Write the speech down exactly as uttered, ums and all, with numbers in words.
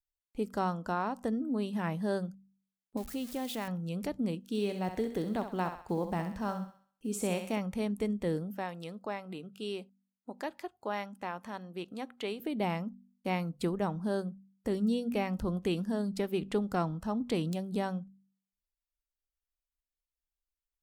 thì còn có tính nguy hại hơn. Một khi cho rằng những cách nghĩ kia là tư tưởng độc lập của bản thân, thì sẽ càng thêm tin tưởng vào những quan điểm kia, một cách khách quan tạo thành việc nhất trí với đảng, càng chủ động hơn, tự nhiên càng thuận tiện hơn cho việc Trung Cộng thống trị nhân dân.